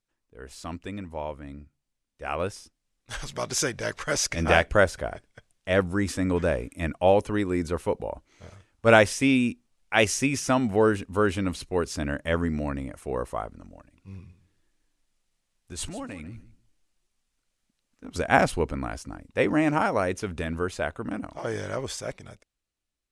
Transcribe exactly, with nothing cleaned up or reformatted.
There is something involving Dallas. I was about to say Dak Prescott. And Dak Prescott every single day. And all three leads are football. Uh, but I see I see some ver- version of SportsCenter every morning at four or five in the morning. Mm. This morning, it was an ass whooping last night. They ran highlights of Denver, Sacramento. Oh, yeah, that was second, I think.